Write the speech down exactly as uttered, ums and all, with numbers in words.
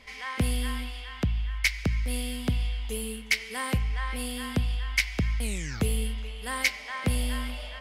me, me, be like me, be like me.